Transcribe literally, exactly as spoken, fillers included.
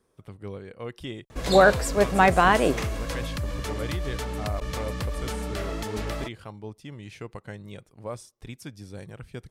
Это в голове. Окей. Works with my body. С заказчиком поговорили, а про процессы внутри Humble Team еще пока нет. У вас тридцать дизайнеров, я так